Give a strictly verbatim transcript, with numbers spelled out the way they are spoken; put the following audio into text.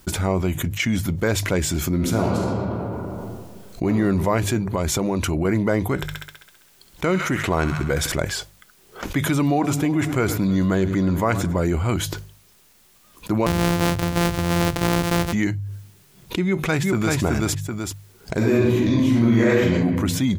how they could choose the best places for themselves. When you're invited by someone to a wedding banquet, don't recline at the best place, because a more distinguished person than you may have been invited by your host. The one you give your place to this man, to this, to this, and then in humiliation will proceed